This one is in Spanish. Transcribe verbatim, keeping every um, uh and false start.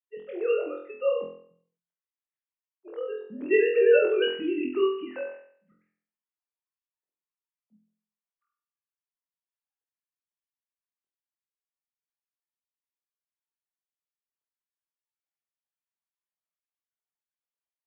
española más que todo. Entonces, debe tener algo específico, quizás.